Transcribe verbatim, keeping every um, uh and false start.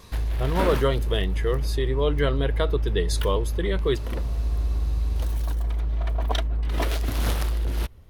La nuova joint venture si rivolge al mercato tedesco, austriaco e